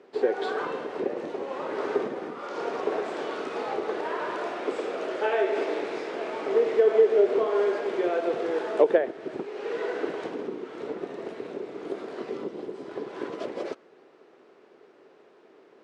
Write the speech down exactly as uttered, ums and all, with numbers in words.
Six. Hey, you need to go get those fire rescue guys up here. Okay.